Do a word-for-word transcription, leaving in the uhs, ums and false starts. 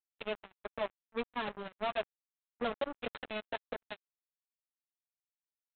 เป็นประสบวิชาเรียนว่าแบบเราต้องเก็บคะแนนจากตรงไหน